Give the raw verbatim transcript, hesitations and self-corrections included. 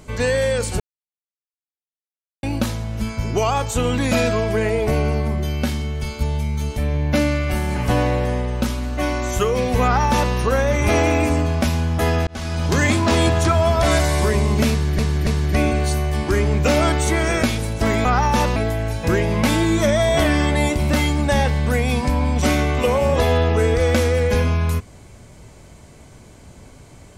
This what's a little rain? So I pray, bring me joy, bring me peace, bring the church free, bring me anything that brings you glory.